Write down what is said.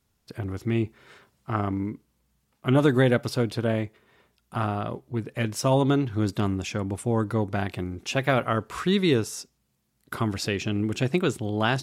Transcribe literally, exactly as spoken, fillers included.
to end with me. Um, another great episode today uh, with Ed Solomon, who has done the show before. Go back and check out our previous conversation, which I think was last